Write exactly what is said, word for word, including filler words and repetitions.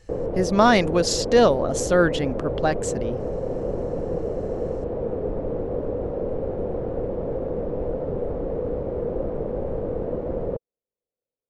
His mind was still a surging perplexity.